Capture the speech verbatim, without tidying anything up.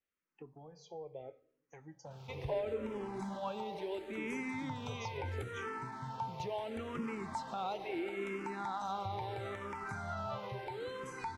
The boy saw that every time he